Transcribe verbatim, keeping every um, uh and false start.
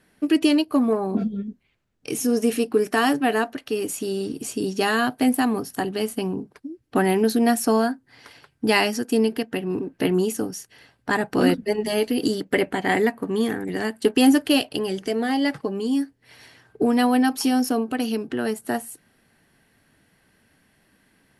Siempre tiene como Ujú. sus dificultades, ¿verdad? Porque si, si ya pensamos tal vez en ponernos una soda, ya eso tiene que perm- permisos para poder Ujú. vender y preparar la comida, ¿verdad? Yo pienso que en el tema de la comida, una buena opción son, por ejemplo, estas